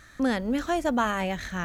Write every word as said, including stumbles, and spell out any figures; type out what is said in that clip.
เหมือนไม่ค่อยสบายอะค่ะ